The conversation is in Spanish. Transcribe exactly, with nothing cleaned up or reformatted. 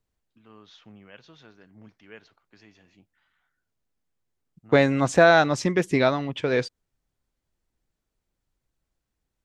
los universos, es del multiverso, creo que se dice así, ¿no? Pues no se ha, no se ha investigado mucho de eso.